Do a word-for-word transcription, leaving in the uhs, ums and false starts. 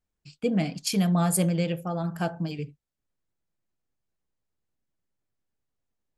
değil mi? İçine malzemeleri falan katmayı.